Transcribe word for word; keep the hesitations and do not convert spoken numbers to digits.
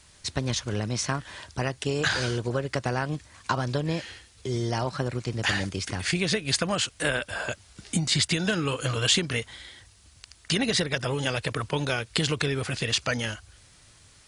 España sobre la mesa para que el gobierno catalán abandone la hoja de ruta independentista. Fíjese que estamos eh, insistiendo en lo, en lo de siempre. ¿Tiene que ser Cataluña la que proponga qué es lo que debe ofrecer España